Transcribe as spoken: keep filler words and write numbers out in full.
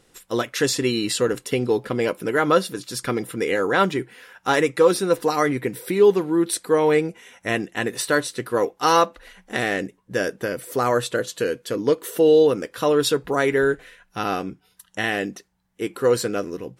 electricity sort of tingle coming up from the ground. Most of it's just coming from the air around you. Uh, and it goes in the flower and you can feel the roots growing and, and it starts to grow up and the, the flower starts to, to look full and the colors are brighter. Um, and it grows another little